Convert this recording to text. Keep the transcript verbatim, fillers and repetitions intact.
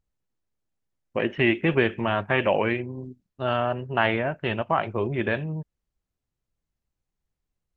Vậy thì cái việc mà thay đổi ờ, này á, thì nó có ảnh hưởng gì đến